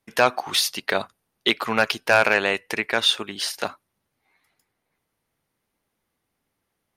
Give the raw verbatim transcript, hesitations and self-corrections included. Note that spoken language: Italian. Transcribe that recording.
acustica e con una chitarra elettrica solista.